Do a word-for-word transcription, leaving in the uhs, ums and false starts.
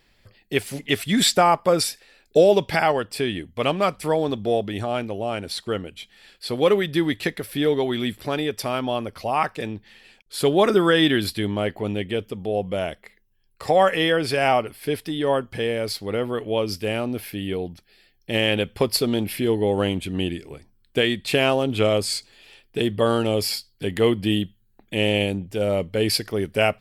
If if you stop us, all the power to you. But I'm not throwing the ball behind the line of scrimmage. So what do we do? We kick a field goal. We leave plenty of time on the clock. And so what do the Raiders do, Mike, when they get the ball back? Carr airs out a fifty-yard pass, whatever it was, down the field, and it puts them in field goal range immediately. They challenge us. They burn us. They go deep. And uh, basically at that